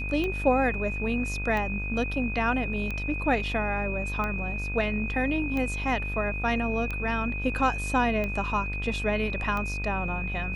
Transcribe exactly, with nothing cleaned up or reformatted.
leaned forward with wings spread, looking down at me to be quite sure I was harmless, when, turning his head for a final look round, he caught sight of the hawk just ready to pounce down on him.